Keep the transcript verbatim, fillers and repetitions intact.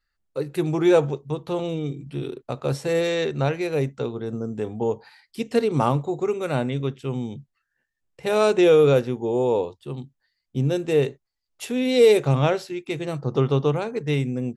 이렇게 우리가 보- 보통 저 아까 새 날개가 있다고 그랬는데 뭐 깃털이 많고 그런 건 아니고 좀 태화되어 가지고 좀 있는데 추위에 강할 수 있게 그냥 도돌도돌하게 돼 있는